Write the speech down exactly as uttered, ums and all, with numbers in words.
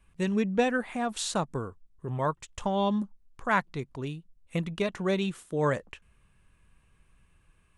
"Then we'd better have supper," remarked Tom, practically, "and get ready for it."